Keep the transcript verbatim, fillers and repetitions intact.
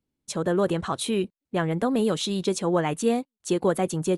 球的落点跑去，两人都没有示意这球我来接，结果在警戒